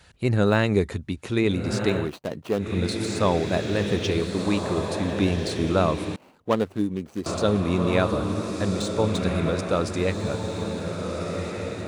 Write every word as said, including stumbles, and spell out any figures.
In her languor could be clearly distinguished that gentleness of soul, that lethargy of the weaker of two beings who love, one of whom exists only in the other, and responds to him as does the echo.